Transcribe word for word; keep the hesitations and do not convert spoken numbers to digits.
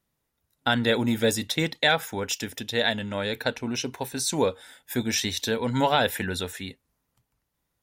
An der Universität Erfurt stiftete er eine neue katholische Professur für Geschichte und Moralphilosophie.